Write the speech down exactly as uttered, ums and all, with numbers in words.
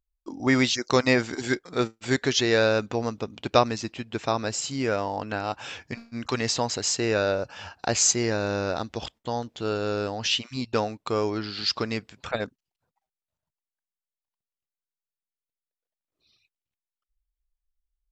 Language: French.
Oui, oui, je connais, vu, vu- euh, vu que j'ai, euh, pour ma- de par mes études de pharmacie, euh, on a une connaissance assez, euh, assez euh, importante euh, en chimie, donc euh, je, je connais près.